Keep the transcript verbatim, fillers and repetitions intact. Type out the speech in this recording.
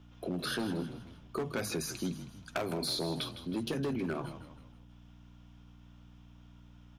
Contrini, Kopaszewski, avant-centre des Cadets du Nord.